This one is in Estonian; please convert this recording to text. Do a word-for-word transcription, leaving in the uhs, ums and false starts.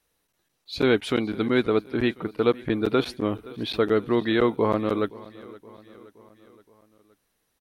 See võib sundida müüdavate ühikute lõpphinda tõstma, mis aga ei pruugi jõukohane olla